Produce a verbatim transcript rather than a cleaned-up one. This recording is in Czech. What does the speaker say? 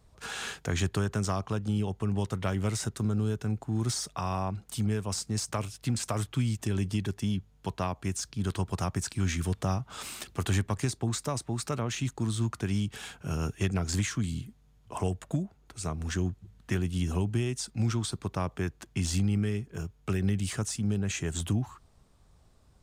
Takže to je ten základní Open Water Diver, se to jmenuje ten kurz, a tím je vlastně start, tím startují ty lidi do té potápěcký, do toho potápěckého života, protože pak je spousta, spousta dalších kurzů, který eh, jednak zvyšují hloubku, to znamená, můžou ty lidi jít hloubějc, můžou se potápět i s jinými eh, plyny dýchacími, než je vzduch.